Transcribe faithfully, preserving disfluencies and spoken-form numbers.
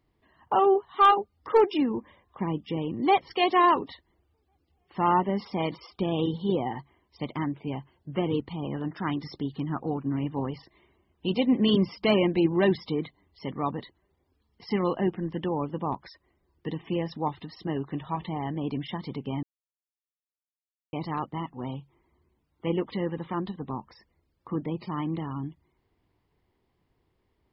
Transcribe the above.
"Oh, how could you?" cried Jane. "Let's get out." "Father said stay here," said Anthea, very pale and trying to speak in her ordinary voice. "He didn't mean stay and be roasted," said Robert. Cyril opened the door of the box, but a fierce waft of smoke and hot air made him shut it again. Get out that way. They looked over the front of the box. Could they climb down?